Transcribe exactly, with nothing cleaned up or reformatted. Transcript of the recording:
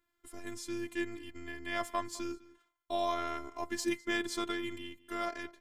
fra hans side igen i den nære fremtid. Og, øh, og hvis ikke, hvad er det så, der egentlig gør, at